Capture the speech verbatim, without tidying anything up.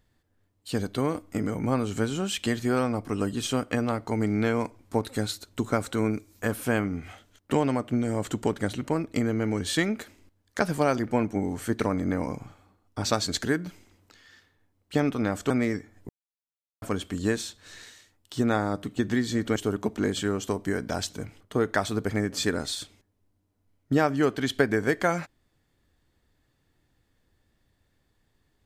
Χαιρετώ, είμαι ο Μάνος Βέζος και ήρθε η ώρα να προλογίσω ένα ακόμη νέο podcast του Halftone εφ εμ. Το όνομα του νέου αυτού podcast λοιπόν είναι Memory Sync. Κάθε φορά λοιπόν που φυτρώνει νέο Assassin's Creed, πιάνει τον εαυτό, είναι διάφορες πηγές και να του κεντρίζει το ιστορικό πλαίσιο στο οποίο εντάσσεται το εκάστοτε παιχνίδι της σειράς. Μια, δύο, τρεις, πέντε, δέκα.